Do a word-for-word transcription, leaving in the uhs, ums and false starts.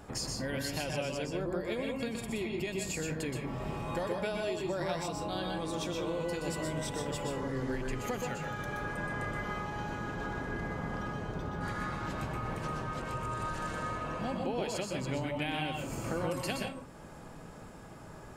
Maris has eyes everywhere. Anyone who claims to be against her to guard Bally's warehouses, and I wasn't sure the loyalty of this man discovered us where we were ready to confront her. Oh boy, something's going down at her own temple.